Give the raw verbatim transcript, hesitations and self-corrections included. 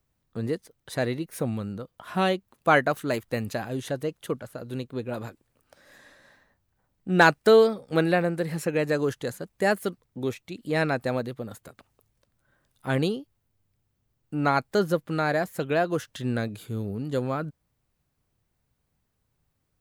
म्हणजेच शारीरिक संबंध हा एक पार्ट ऑफ लाईफ, त्यांच्या आयुष्याचा एक छोटासा अजून एक वेगळा भाग. नातं म्हणल्यानंतर ह्या सगळ्या ज्या गोष्टी असतात त्याच गोष्टी या नात्यामध्ये पण असतात. आणि नातं जपणाऱ्या सगळ्या गोष्टींना घेऊन जेव्हा